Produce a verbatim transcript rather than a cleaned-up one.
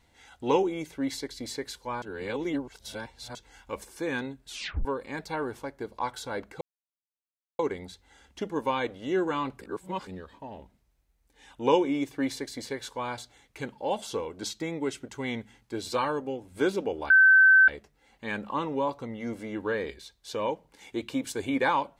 Low E three sixty-six glass of thin silver anti-reflective oxide coatings to provide year-round cover in your home. Low E three sixty-six glass can also distinguish between desirable visible light and unwelcome U V rays, so it keeps the heat out